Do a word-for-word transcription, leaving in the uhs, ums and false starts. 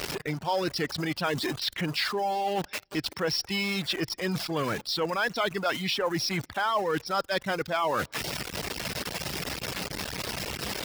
in politics, many times it's control, it's prestige, it's influence. So when I'm talking about you shall receive power, it's not that kind of power.